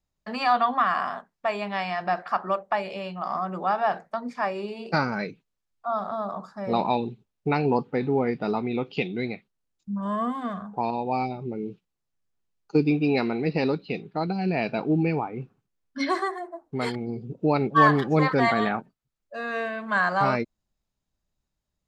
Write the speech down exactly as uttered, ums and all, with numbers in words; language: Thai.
นี่เอาน้องหมาไปยังไงอะแบบขับรถไปเองเหรอหรือว่าแบบต้องใช้ใช่เออเออโอเคเราเอานั่งรถไปด้วยแต่เรามีรถเข็นด้วยไงอ๋อเพราะว่ามันคือจริงๆอ่ะมันไม่ใช่รถเข็นก็ได้แหละแต่อุ้มไม่ไหวมันอ้วนอ้วนอ้วนใช่ไหมเกินไปแล้วเออหมาเราใช่